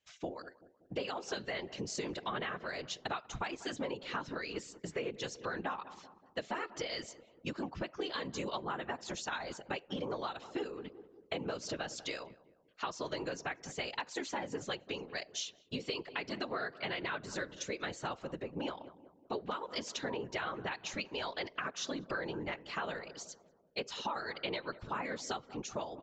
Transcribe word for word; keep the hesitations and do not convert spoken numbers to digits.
Four, they also then consumed, on average, about twice as many calories as they had just burned off. The fact is, you can quickly undo a lot of exercise by eating a lot of food, and most of us do. Housel then goes back to say, exercise is like being rich. You think, I did the work and I now deserve to treat myself with a big meal. But wealth is turning down that treat meal and actually burning net calories. It's hard and it requires self-control,